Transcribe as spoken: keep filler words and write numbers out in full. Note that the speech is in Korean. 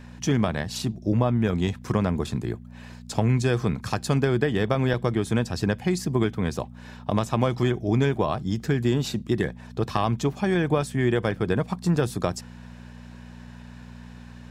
일주일 만에 십오만 명이 불어난 것인데요. 정재훈 가천대 의대 예방의학과 교수는 자신의 페이스북을 통해서 아마 삼월 구일 오늘과 이틀 뒤인 십일일 또 다음 주 화요일과 수요일에 발표되는 확진자 수가